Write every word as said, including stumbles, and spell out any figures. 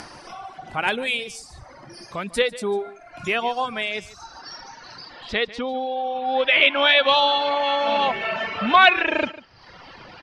Para Luis. Con Chechu. Diego Gómez. Chechu de nuevo. Mar